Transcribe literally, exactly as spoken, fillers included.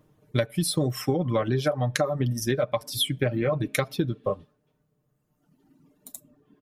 La cuisson au four doit légèrement caraméliser la partie supérieure des quartiers de pomme.